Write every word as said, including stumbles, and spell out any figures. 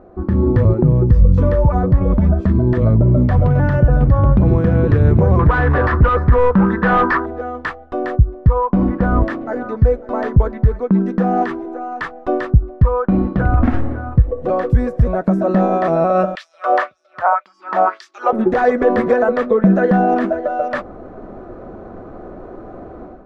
You are not. You are groovy. You are groovy. I'm on your lemon. So why make you just go put it down? Go put it down. I need to make my body they go digital. Go digital. You're twisting a casala. I love you die, baby girl. I'm not gonna retire.